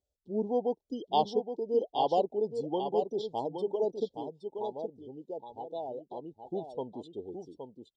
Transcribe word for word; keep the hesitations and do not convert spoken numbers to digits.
পূর্ববর্তী আসক্তদের আবার করে জীবন গড়তে সাহায্য করার ক্ষেত্রে আমার ভূমিকা থাকায় আমি খুব সন্তুষ্ট হয়েছি।